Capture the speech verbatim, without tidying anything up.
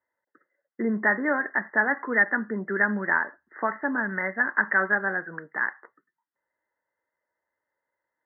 L'interior està decorat amb pintura mural, força malmesa a causa de les humitats.